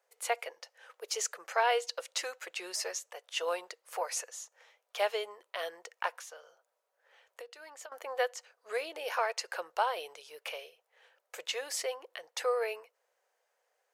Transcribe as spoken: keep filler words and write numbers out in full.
second, which is comprised of two producers that joined forces, Kevin and Axel. They're doing something that's really hard to come by in the U K, producing and touring